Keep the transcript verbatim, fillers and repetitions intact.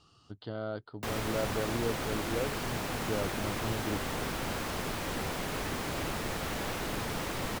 Porque ah, como en la realidad, realidad, sí se queda como con el grupo.